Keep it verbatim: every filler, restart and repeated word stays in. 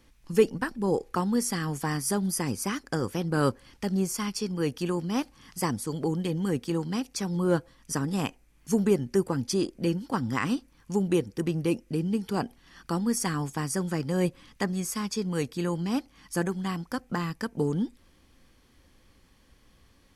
Vịnh Bắc Bộ có mưa rào và dông rải rác ở ven bờ, tầm nhìn xa trên mười ki lô mét, giảm xuống bốn đến mười ki lô mét trong mưa, gió nhẹ. Vùng biển từ Quảng Trị đến Quảng Ngãi, vùng biển từ Bình Định đến Ninh Thuận, có mưa rào và dông vài nơi, tầm nhìn xa trên mười ki lô mét, gió Đông Nam cấp ba, cấp bốn.